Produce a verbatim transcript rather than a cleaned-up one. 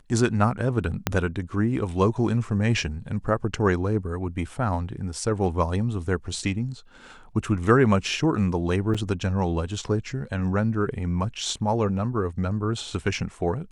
Is it not evident that a degree of local information and preparatory labor would be found in the several volumes of their proceedings, which would very much shorten the labors of the general legislature and render a much smaller number of members sufficient for it?